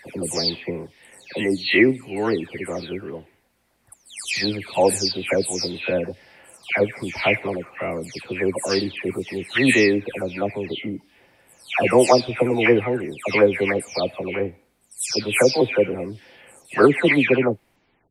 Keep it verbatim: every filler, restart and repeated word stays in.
and the blind seeing. And they gave glory to the God of Israel. Jesus called his disciples and said, I have compassion on the crowd because they've already stayed with me three days and have nothing to eat. I don't want to send them away hungry, otherwise they might collapse on the way. The disciples said to him, where should we get enough